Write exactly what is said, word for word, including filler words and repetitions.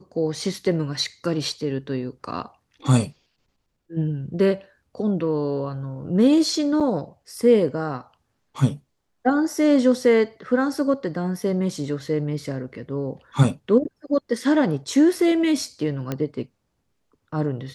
こうシステムがしっかりしてるというか、はい。うん、で、今度、あの、名詞の性が、はい。男性、女性、フランス語って男性名詞、女性名詞あるけど、はい。ドイツ語ってさらに中性名詞っていうのが出てあるんです